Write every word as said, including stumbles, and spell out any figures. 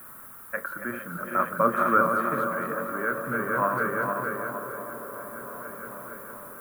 exhibition about both worlds' history as we open the